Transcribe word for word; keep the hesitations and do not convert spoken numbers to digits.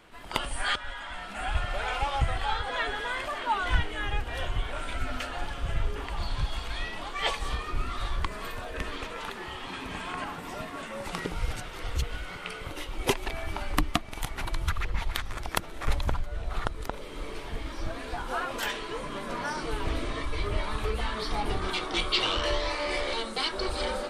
Andate per